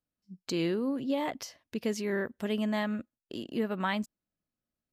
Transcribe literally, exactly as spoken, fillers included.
do yet because you're putting in them, you have a mindset